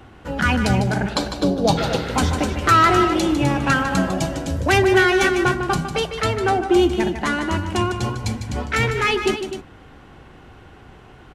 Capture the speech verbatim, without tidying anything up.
I never have to walk or to carry me around. When I am a puppy, I'm no bigger than a cat. And I give